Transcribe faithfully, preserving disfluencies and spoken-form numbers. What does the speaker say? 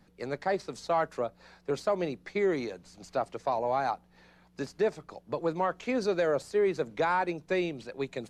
In the case of Sartre, there's so many periods and stuff to follow out that's difficult. But with Marcuse, there are a series of guiding themes that we can